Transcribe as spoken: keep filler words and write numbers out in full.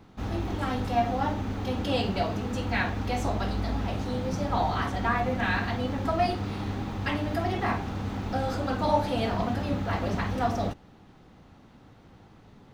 ไม่เป็นไรแกเพราะว่าแกเก่งเดี๋ยวจริงๆอ่ะแกส่งมาอีกตั้งหลายที่ไม่ใช่หรออาจจะได้ด้วยนะอันนี้มันก็ไม่อันนี้มันก็ไม่ได้แบบเออคือมันก็โอเคแต่ว่ามันก็มีหลายบริษัทที่เราส่ง